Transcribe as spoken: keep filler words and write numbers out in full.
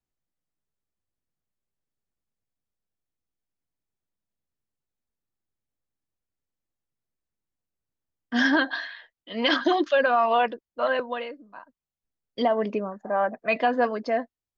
No, por favor, no demores más. La última, por favor. Me cansa mucho.